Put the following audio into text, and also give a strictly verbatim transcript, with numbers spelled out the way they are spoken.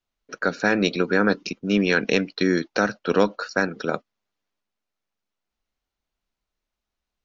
Ka fänniklubi ametlik nimi on M T Ü Tartu Rock Fan Club.